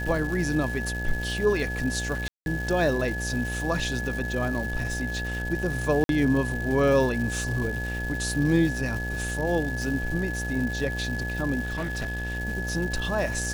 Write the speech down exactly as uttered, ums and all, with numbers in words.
by reason of its peculiar construction, dilates and flushes the vaginal passage with a volume of whirling fluid, which smooths out the folds and permits the injection to come in contact with its entire